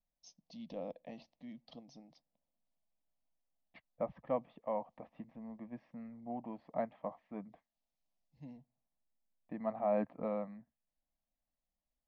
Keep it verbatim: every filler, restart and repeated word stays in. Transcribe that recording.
die da echt geübt drin sind. Das glaube ich auch, dass die in so einem gewissen Modus einfach sind, Hm. den man halt ähm,